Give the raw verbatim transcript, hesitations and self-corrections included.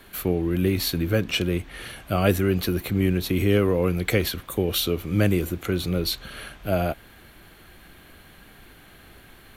for release and eventually uh, either into the community here or, in the case, of course, of many of the prisoners, uh,